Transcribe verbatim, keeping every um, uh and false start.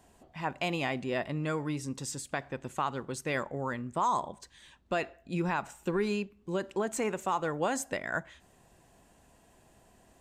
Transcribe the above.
have any idea and no reason to suspect that the father was there or involved. But you have three, let, let's say the father was there.